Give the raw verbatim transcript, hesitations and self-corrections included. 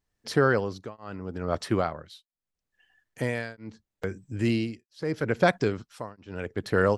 material is gone within about two hours. And the safe and effective foreign genetic material